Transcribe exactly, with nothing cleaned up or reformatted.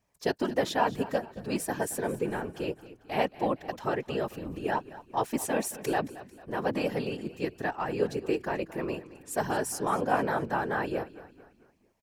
चतुर्दशाधिकद्विसहस्रं दिनाङ्के airport authority of India officers club नवदेहली इत्यत्र आयोजिते कार्यक्रमे सः स्वाङ्गानां दानाय